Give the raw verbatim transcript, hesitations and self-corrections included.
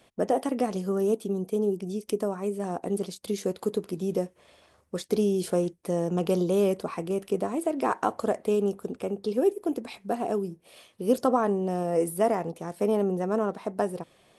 بدأت أرجع لهواياتي من تاني وجديد كده وعايزة أنزل أشتري شوية كتب جديدة واشتري شوية مجلات وحاجات كده، عايزة أرجع أقرأ تاني. كنت كانت الهواية دي كنت بحبها قوي. غير طبعا الزرع، انت عارفاني أنا من زمان وأنا بحب أزرع.